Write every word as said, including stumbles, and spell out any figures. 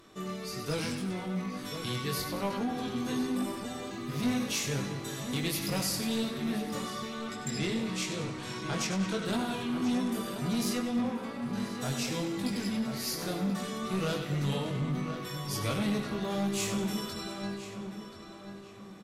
С дождем и беспробудным вечер и беспросветный вечер, о чем-то дальнем, неземном, о чем-то близком и родном, сгорая плачут